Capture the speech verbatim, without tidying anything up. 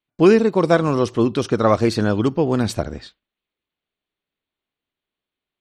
¿Puedes recordarnos los productos que trabajáis en el grupo? Buenas tardes.